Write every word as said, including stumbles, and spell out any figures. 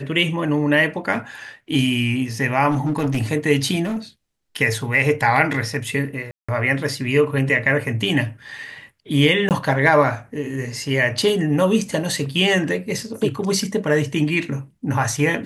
turismo en una época y llevábamos un contingente de chinos que a su vez estaban recepcio- eh, nos habían recibido gente de acá de Argentina. Y él nos cargaba, eh, decía, che, ¿no viste a no sé quién? ¿De qué es eso? ¿Y cómo hiciste para distinguirlo? Nos hacía